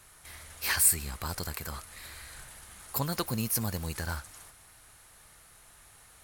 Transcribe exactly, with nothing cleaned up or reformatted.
安いアパートだけど、こんなとこにいつまでもいたら